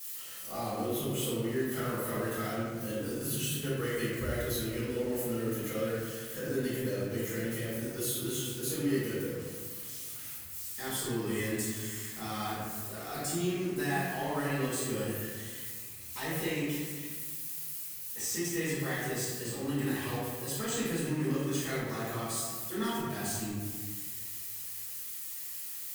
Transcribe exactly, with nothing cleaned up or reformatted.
Um, it was some, some weird kind of recovery time, and this is just a good break. They practice and get a little more familiar with each other, and then they can have a big training camp. This, this, is, this is going to be a good thing. Absolutely, and uh, a team that already looks good. I think six days of practice is only going to help, especially because when we look at the Chicago Blackhawks, they're not the best team.